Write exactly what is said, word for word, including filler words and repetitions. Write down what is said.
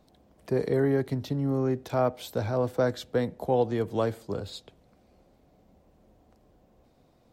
The area continually tops the Halifax Bank Quality of Life list.